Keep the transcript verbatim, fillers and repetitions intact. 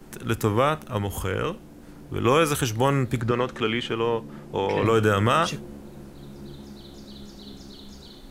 לטובת המוכר, ולא איזה חשבון פקדונות כללי שלו, או כן. לא יודע מה. ש...